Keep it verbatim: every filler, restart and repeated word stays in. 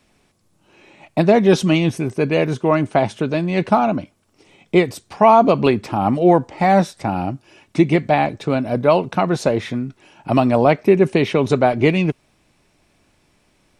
And that just means that the debt is growing faster than the economy. It's probably time, or past time, to get back to an adult conversation among elected officials about getting the